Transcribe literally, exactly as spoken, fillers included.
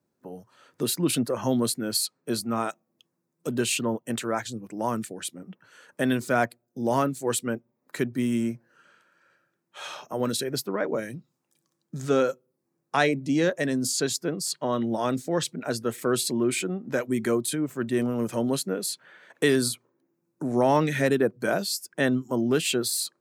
The solution to homelessness is not additional interactions with law enforcement. And in fact, law enforcement could be, I want to say this the right way, the idea and insistence on law enforcement as the first solution that we go to for dealing with homelessness is wrong-headed at best and malicious